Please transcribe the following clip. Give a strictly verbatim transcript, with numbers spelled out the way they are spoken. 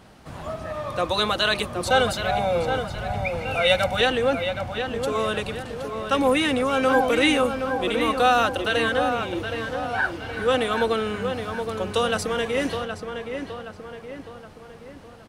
Tampoco es matar al que expulsaron, matar al que expulsaron. Había que apoyarlo igual, había que apoyarlo igual. Todo el equipo. Estamos bien, igual, no hemos perdido. Venimos acá a tratar de ganar y, y bueno, y vamos con, con toda la semana que viene, toda la semana que viene, toda la semana que viene, toda la semana que viene.